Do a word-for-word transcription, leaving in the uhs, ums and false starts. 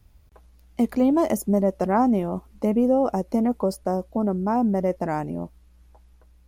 El clima es mediterráneo debido a tener costa con el mar Mediterráneo.